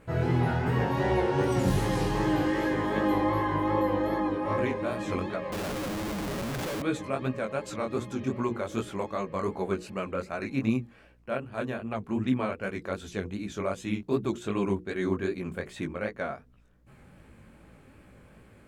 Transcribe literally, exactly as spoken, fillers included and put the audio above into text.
Berita selengkapnya. Swiss telah mencatat seratus tujuh puluh kasus lokal baru covid sembilan belas hari ini dan hanya enam puluh lima dari kasus yang diisolasi untuk seluruh periode infeksi mereka.